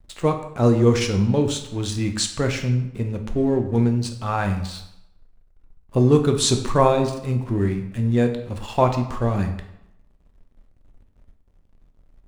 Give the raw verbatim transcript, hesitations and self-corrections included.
struck Alyosha most was the expression in the poor woman's eyes, a look of surprised inquiry and yet of haughty pride.